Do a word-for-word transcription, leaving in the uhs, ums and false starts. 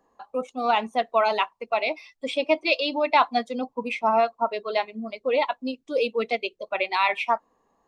প্রশ্ন অ্যান্সার করা লাগতে পারে। তো সেক্ষেত্রে এই বইটা আপনার জন্য খুবই সহায়ক হবে বলে আমি মনে করি। আপনি একটু এই বইটা দেখতে পারেন। আর